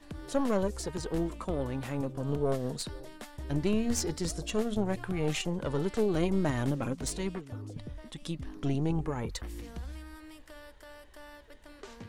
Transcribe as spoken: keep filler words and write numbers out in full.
Some relics of his old calling hang upon the walls, and these it is the chosen recreation of a little lame man about the stable yard to keep gleaming bright.